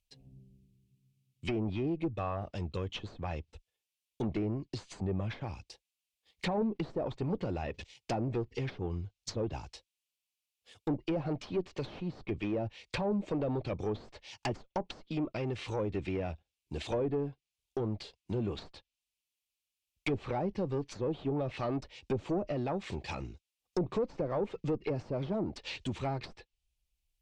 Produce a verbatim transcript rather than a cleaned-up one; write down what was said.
Wen je gebar ein deutsches Weib, um den ist's nimmer schad. Kaum ist er aus dem Mutterleib, dann wird er schon Soldat. Und er hantiert das Schießgewehr kaum von der Mutterbrust, als ob's ihm eine Freude wär, ne Freude und ne Lust. Gefreiter wird solch junger Fant, bevor er laufen kann. Und kurz darauf wird er Sergeant. Du fragst,